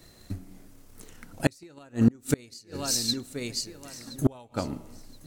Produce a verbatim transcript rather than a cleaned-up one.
I see a lot of new faces. A lot of new faces. Welcome.